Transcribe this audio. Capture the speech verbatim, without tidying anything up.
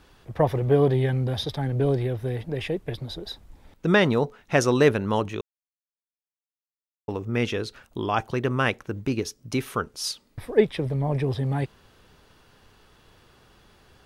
the profitability and the sustainability of their, their sheep businesses. The manual has eleven modules of measures likely to make the biggest difference. For each of the modules we make